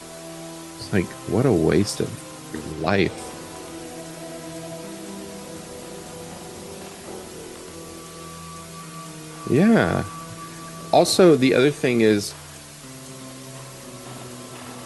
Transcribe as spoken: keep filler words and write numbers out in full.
It's like, what a waste of life. Yeah. Also, the other thing is,